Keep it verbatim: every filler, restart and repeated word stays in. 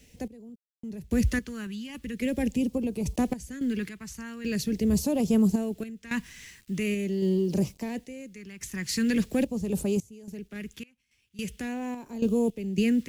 esta pregunta sin respuesta todavía, pero quiero partir por lo que está pasando, lo que ha pasado en las últimas horas. Ya hemos dado cuenta del rescate, de la extracción de los cuerpos de los fallecidos del parque, y estaba algo pendiente